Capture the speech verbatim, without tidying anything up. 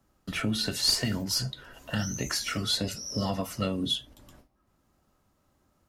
intrusive sills and extrusive lava flows.